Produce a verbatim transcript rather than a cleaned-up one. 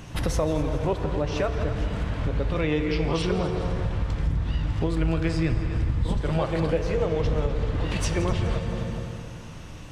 Автосалон — это просто площадка, на которой я вижу машины. Возле магазина, супермаркета. Возле магазина можно купить себе машину.